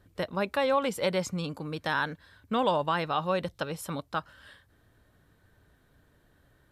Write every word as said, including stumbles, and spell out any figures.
vaikka ei olisi edes niin kuin mitään noloa vaivaa hoidettavissa, mutta